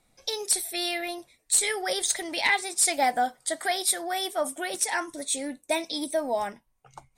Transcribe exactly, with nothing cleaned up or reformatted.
Interfering, two waves can be added together to create a wave of greater amplitude than either one.